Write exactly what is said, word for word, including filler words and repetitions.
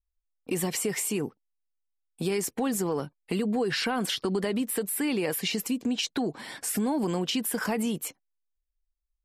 Изо всех сил. Я использовала любой шанс, чтобы добиться цели и осуществить мечту, снова научиться ходить.